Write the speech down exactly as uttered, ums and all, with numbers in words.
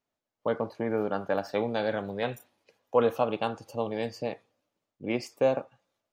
Fue construido durante la Segunda Guerra Mundial por el fabricante estadounidense Brewster.